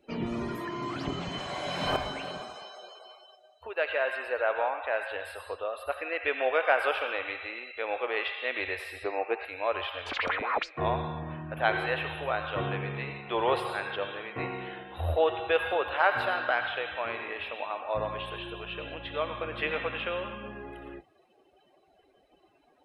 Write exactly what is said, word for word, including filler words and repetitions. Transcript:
کودک عزیز روان که از جنس خداست، وقتی نه به موقع غذاشو نمیدی، به موقع بهش نمیرسی، به موقع تیمارش نمیکنی و تغذیهشو خوب انجام نمیدی، درست انجام نمیدی، خود به خود هر چند بخشای پایینی شما هم آرامش داشته باشه، اون چیکار میکنه؟ جیغ خودشو